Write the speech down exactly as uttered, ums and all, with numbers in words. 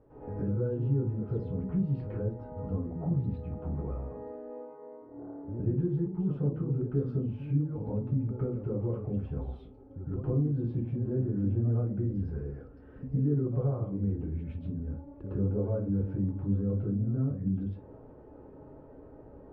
Elle va agir d'une façon plus discrète dans les coulisses du pouvoir. Les deux époux s'entourent de personnes sûres en qui ils peuvent avoir confiance. Le premier de ses fidèles est le général Bélisaire. Il est le bras armé de Justinien. Théodora lui a fait épouser Antonina, une de ses